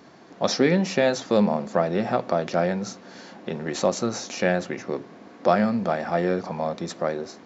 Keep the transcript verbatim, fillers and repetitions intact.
Australian shares firmed on Friday helped by giants in resources shares which were buoyant by higher commodities prices